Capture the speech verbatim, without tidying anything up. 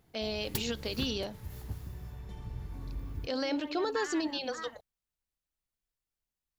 é, bijuteria. Eu lembro que uma das meninas do